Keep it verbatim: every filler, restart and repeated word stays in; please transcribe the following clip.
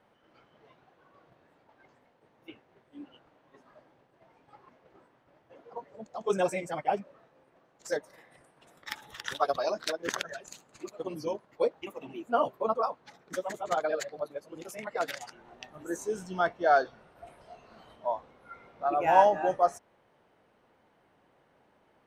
Dá um close nela sem, sem a maquiagem. Certo. Vou pagar pra ela, ela me deu cinquenta reais. Economizou. Oi? Não, ficou natural. Então pra mostrar pra galera, né, como as mulheres são bonitas sem maquiagem. Né? Não precisa de maquiagem. Ó. Tá na mão, bom passeio.